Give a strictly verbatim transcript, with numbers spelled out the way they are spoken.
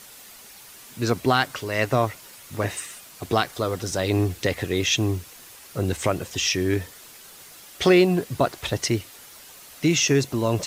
There's a black leather with a black flower design decoration on the front of the shoe. Plain but pretty. These shoes belong to